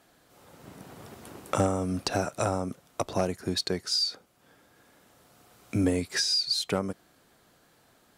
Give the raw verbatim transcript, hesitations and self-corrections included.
Um, ta um, Applied Acoustics makes strum